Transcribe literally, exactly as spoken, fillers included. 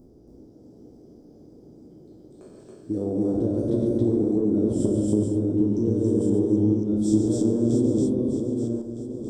يوم تأتي كل نفس تدعو نفس